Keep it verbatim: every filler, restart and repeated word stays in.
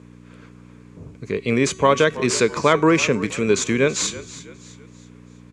Okay, in this project, it's a collaboration between the students.